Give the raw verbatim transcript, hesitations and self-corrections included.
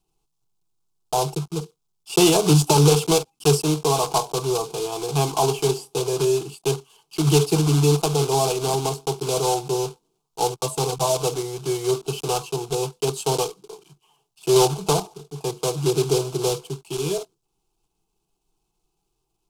Mantıklı. Şey ya, dijitalleşme kesinlikle orada patladı zaten yani. Hem alışveriş siteleri, işte şu Getir bildiğim kadarıyla o ara inanılmaz popüler oldu. Ondan sonra daha da büyüdü, yurt dışına açıldı. Geç sonra şey oldu da tekrar geri döndüler Türkiye'ye.